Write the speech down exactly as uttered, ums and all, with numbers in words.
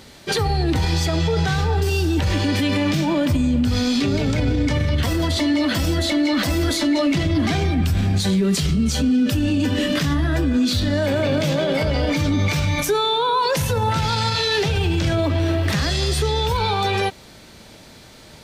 总想不到你又推开我的门，还有什么？还有什么？还有什么怨恨？只有轻轻地叹一声。总算没有看错。